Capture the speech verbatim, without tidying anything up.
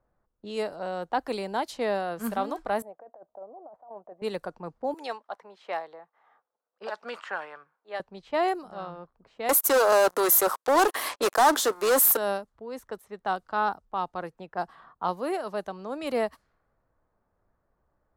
И э, так или иначе, все равно Мгм. праздник этот, э, ну, на самом-то деле, как мы помним, отмечали. И отмечаем. И отмечаем, Да. э, к счастью, э, до сих пор. И как же без э, поиска цветка папоротника? А вы в этом номере